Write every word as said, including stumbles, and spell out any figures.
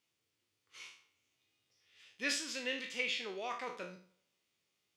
This is an invitation to walk out the